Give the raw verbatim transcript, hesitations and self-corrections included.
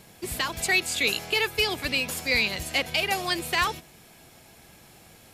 South Trade Street. Get a feel for the experience at eight oh one South